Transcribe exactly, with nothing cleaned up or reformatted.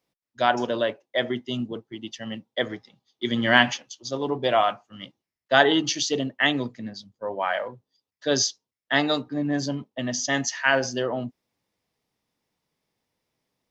God would elect everything, would predetermine everything, even your actions. It was a little bit odd for me. Got interested in Anglicanism for a while because Anglicanism, in a sense, has their own